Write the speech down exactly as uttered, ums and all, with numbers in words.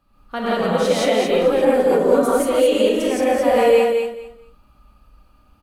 அந்த மனுஷன்